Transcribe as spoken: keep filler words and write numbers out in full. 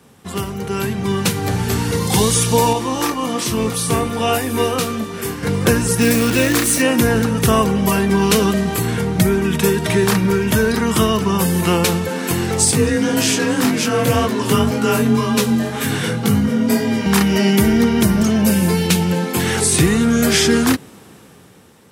Қос болып ұшып самғаймын, іздеуден сені талмаймын. Мүлт еткен мөлдір ғаламда сен үшін жаралғандаймын. Сен үшін